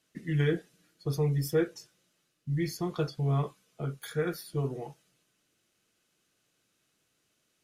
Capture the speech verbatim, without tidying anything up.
Hullet, soixante-dix-sept, huit cent quatre-vingts à Crest-sur-Loing